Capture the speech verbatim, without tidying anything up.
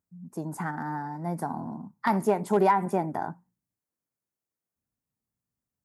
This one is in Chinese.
警察那种案件处理案件的。